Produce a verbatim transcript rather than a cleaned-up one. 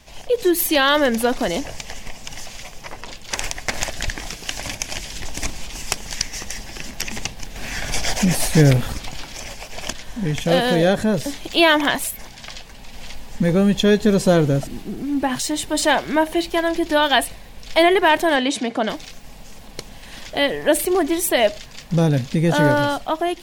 این دوستی ها هم امضا کنین. بسیار چای تو یخ هست؟ این هم هست. میگم چای چرا سرد است؟ بخشش باشم، من فکر کردم که داغ است. انالی براتون آلیش میکنم. راستی مدیر صاحب. بله دیگه چی گفت؟ آقای